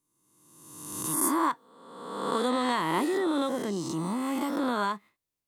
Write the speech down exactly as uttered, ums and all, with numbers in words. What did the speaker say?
子供があらゆる物事に疑問を抱くのは